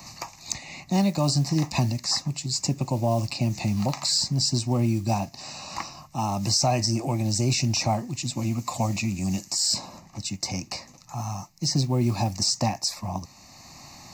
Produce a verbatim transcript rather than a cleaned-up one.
And then it goes into the appendix, which is typical of all the campaign books. And this is where you got, uh, besides the organization chart, which is where you record your units that you take, uh, this is where you have the stats for all the